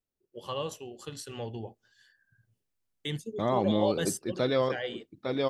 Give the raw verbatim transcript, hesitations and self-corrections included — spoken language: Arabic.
وخلاص وخلص الموضوع. بيمسكوا اه، الكوره ما اه، هو بس إيط- برضه ايطاليا دفاعيا. ايطاليا